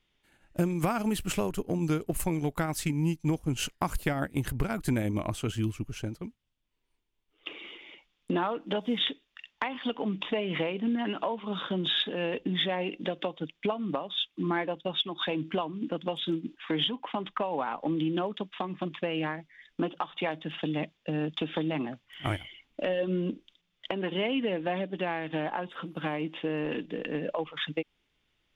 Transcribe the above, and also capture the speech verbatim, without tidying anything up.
Um, waarom is besloten om de opvanglocatie niet nog eens acht jaar in gebruik te nemen als asielzoekerscentrum? Nou, dat is eigenlijk om twee redenen. En overigens, uh, u zei dat dat het plan was, maar dat was nog geen plan. Dat was een verzoek van het C O A om die noodopvang van twee jaar met acht jaar te, verle- uh, te verlengen. Oh ja. Um, en de reden, wij hebben daar uh, uitgebreid uh, de, uh, over gewerkt.